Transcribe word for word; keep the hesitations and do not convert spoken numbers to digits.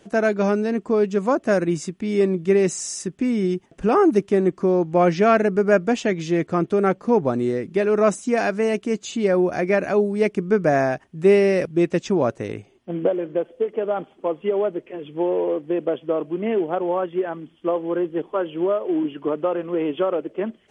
ترگهاندن کو جوات ریسیپی ان گریسپی پلان دکن کو باجار ببه بشک ج کانتونا کوبانیه گلو راستی اوه که چیه و اگر او یک ببه ده بیت چواته؟ بله دست پیکر هم سپاسی و دکنش با به بشدار بونه و هر واجی ام سلاو و ریز خواه جوا و جگهدار نوی هجار دکن